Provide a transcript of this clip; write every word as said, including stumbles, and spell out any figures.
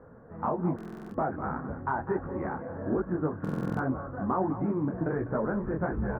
Audi Palma, Asepsia, Watches of and Maudim Restaurante Sánchez.